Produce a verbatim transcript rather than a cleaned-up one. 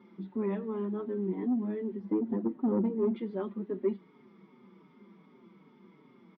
square where another man wearing the same type of clothing reaches out with a base